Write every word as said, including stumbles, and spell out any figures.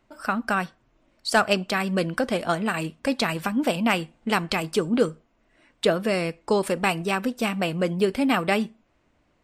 Khó coi, sao em trai mình có thể ở lại cái trại vắng vẻ này làm trại chủ được? Trở về cô phải bàn giao với cha mẹ mình như thế nào đây?